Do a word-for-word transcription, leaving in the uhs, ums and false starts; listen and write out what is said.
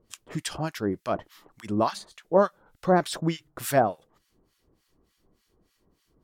too tawdry, but we lost, or perhaps we fell.